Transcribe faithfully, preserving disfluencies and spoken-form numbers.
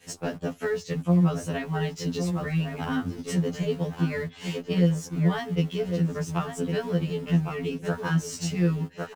But the first and foremost that I wanted to just bring um, to the table here is, one, the gift and the responsibility in community for us to